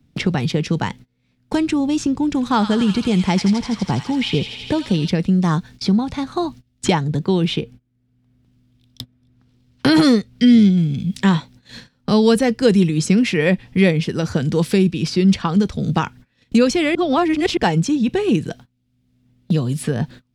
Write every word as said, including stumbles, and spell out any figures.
出版社出版。关注微信公众号和荔枝电台熊猫太后摆故事，都可以收听到熊猫太后讲的故事。嗯嗯啊，呃，我在各地旅行时认识了很多非比寻常的同伴，有些人跟我是是感激一辈子。有一次，